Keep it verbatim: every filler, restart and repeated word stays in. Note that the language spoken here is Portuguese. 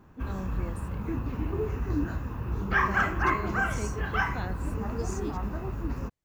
Não vi assim. Então, eu não sei o que eu faço.